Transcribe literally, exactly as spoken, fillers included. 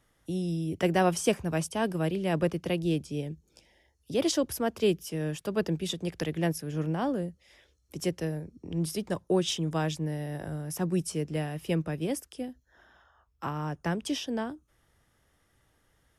И тогда во всех новостях говорили об этой трагедии. Я решила посмотреть, что об этом пишут некоторые глянцевые журналы, ведь это действительно очень важное событие для фемповестки, а там тишина.